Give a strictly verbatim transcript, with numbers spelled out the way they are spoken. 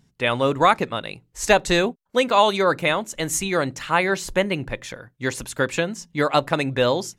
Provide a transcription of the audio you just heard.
Download Rocket Money. Step two, link all your accounts and see your entire spending picture, your subscriptions, your upcoming bills,